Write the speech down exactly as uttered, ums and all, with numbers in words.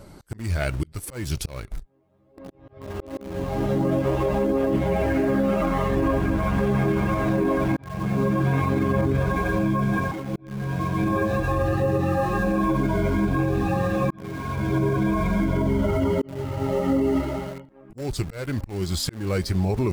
can be had with the phaser type. Waterbed employs a simulated model of